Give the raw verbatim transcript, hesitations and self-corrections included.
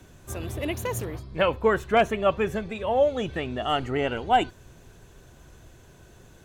and accessories. Now, of course, dressing up isn't the only thing that Andrietta likes.